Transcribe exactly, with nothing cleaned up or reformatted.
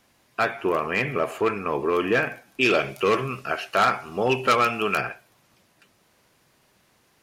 Actualment la font no brolla i l'entorn està molt abandonat.